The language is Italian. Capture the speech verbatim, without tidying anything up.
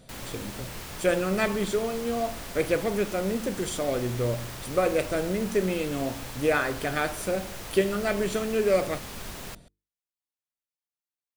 sempre. Cioè non ha bisogno, perché è proprio talmente più solido, sbaglia talmente meno di Alcaraz che non ha bisogno della partita.